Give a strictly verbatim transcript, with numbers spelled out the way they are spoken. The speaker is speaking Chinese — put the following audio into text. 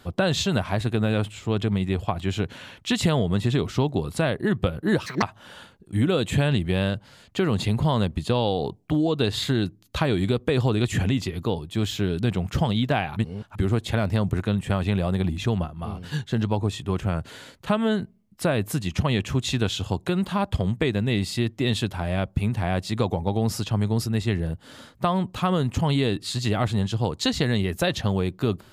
但是呢，还是跟大家说这么一句话，就是之前我们其实有说过，在日本日韩啊娱乐圈里边，这种情况呢比较多的是，它有一个背后的一个权力结构，就是那种创一代啊，比如说前两天我不是跟全小新聊那个李秀满嘛，甚至包括许多川，他们在自己创业初期的时候，跟他同辈的那些电视台啊、平台啊、机构、广告公司、唱片公司那些人，当他们创业十几二十年之后，这些人也在成为各